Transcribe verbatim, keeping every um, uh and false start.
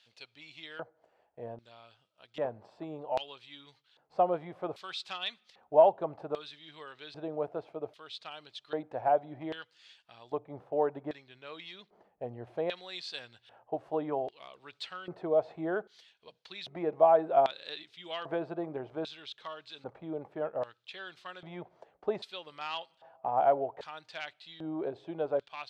to be here. And uh, again, seeing all of you, some of you for the first time, welcome to those of you who are visiting with us for the first time. It's great to have you here. Uh, looking forward to getting to know you and your families, and hopefully you'll uh, return to us here. Please be advised, uh, if you are visiting, there's visitors cards in the pew in or chair in front of you. Please fill them out. Uh, I will contact you as soon as I possibly